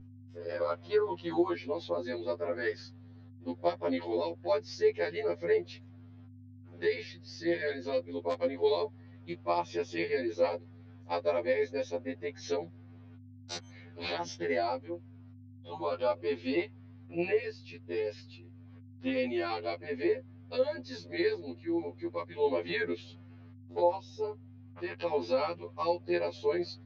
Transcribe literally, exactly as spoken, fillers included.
É, aquilo que hoje nós fazemos através do Papa Nicolau, pode ser que ali na frente deixe de ser realizado pelo Papa Nicolau e passe a ser realizado através dessa detecção rastreável do H P V neste teste D N A H P V, antes mesmo que o, que o papilomavírus possa ter causado alterações